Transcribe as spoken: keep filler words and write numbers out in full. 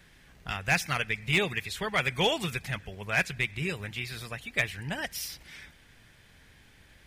Uh, that's not a big deal, but if you swear by the gold of the temple, well, that's a big deal. And Jesus was like, you guys are nuts.